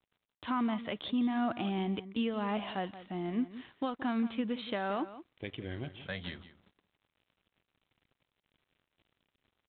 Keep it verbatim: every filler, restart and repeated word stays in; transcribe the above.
Thomas Aquino and Eli Hudson. Welcome to the show. Thank you very much. Thank you.